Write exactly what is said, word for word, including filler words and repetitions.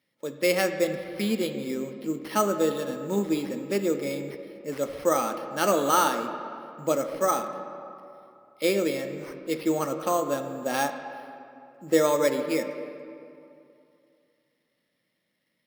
What they have been feeding you through television and movies and video games is a fraud. Not a lie, but a fraud. Aliens, if you want to call them that, they're already here.